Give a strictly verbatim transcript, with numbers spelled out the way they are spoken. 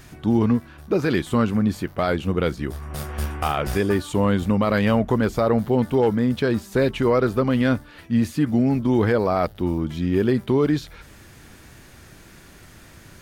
turno das eleições municipais no Brasil. As eleições no Maranhão começaram pontualmente às sete horas da manhã e, segundo o relato de eleitores,